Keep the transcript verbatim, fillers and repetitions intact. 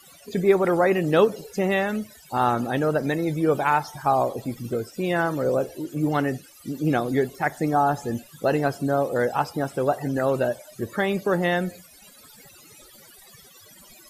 to be able to write a note to him. Um, I know that many of you have asked how if you could go see him, or let, you wanted, you know, you're texting us and letting us know, or asking us to let him know that you're praying for him.